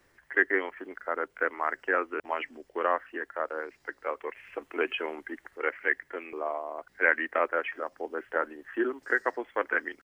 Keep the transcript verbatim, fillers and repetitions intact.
Cred că e un film care te marchează. M-aș bucura fiecare spectator să plece un pic reflectând la realitatea și la povestea din film. Cred că a fost foarte bine.